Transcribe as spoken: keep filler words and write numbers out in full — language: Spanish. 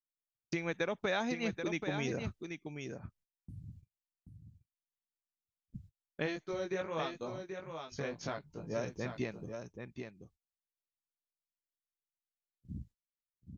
Sin meter hospedaje, sin ni, meter ni, hospedaje comida. Ni, ni comida. Es todo el día rodando. Es todo el día rodando. Sí, exacto, ya sí, te exacto, entiendo, ya te entiendo.